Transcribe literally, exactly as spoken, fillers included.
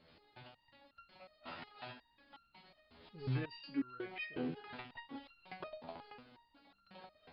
this direction.